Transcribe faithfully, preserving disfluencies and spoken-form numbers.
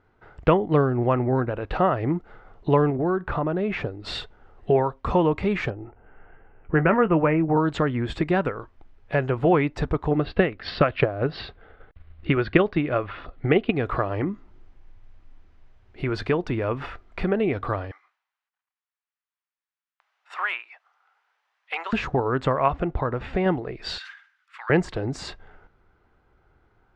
Don't learn one word at a time. Learn word combinations, or collocation. Remember the way words are used together, and avoid typical mistakes such as, he was guilty of making a crime, he was guilty of committing a crime. three. English words are often part of families. For instance,